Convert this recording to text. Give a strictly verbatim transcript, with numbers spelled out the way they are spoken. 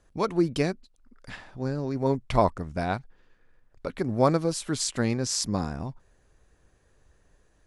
What we get, well, we won't talk of that. But can one of us restrain a smile?